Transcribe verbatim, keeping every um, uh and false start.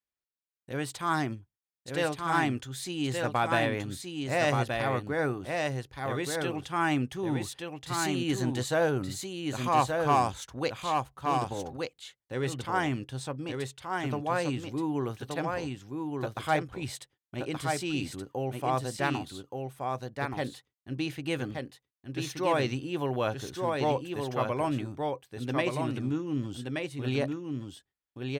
There is time. There still is time. time to seize still the barbarian. To seize ere the barbarian. His power grows. Ere his power there is grows. still time too. There is still time to seize too. and disown. To seize the and half-caste witch. The half-caste witch. There is time to submit. There is time to the wise to rule of the, the temple. Wise rule that of the, the high temple. priest may intercede with All-Father Danos. With All-Father Danos. Repent and be forgiven. Repent and be destroy forgiven. the evil workers. Destroy who brought the evil this trouble on you. Brought this and the mating of the moons. And the mating of the moons will yet